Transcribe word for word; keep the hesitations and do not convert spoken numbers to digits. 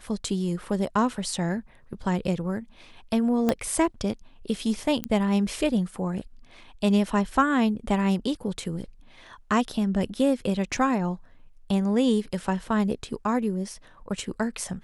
grateful to you for the offer, sir," replied Edward, "and will accept it if you think that I am fitting for it, and if I find that I am equal to it. I can but give it a trial, and leave if I find it too arduous or too irksome."